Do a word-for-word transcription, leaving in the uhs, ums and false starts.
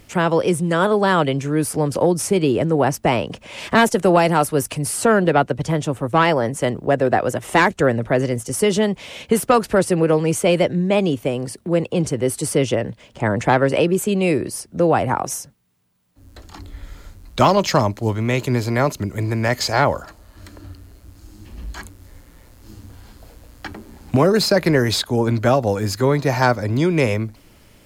Travel is not allowed in Jerusalem's Old City and the West Bank. Asked if the White House was concerned about the potential for violence and whether that was a factor in the president's decision, his spokesperson would only say that many things went into this decision. Karen Travers, A B C News, the White House. Donald Trump will be making his announcement in the next hour. Moira Secondary School in Belleville is going to have a new name